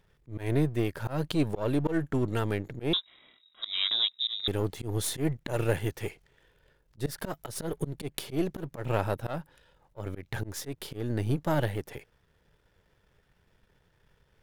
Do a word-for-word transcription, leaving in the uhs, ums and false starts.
मैंने देखा कि वॉलीबॉल टूर्नामेंट में विरोधियों से डर रहे थे, जिसका असर उनके खेल पर पड़ रहा था और वे ढंग से खेल नहीं पा रहे थे।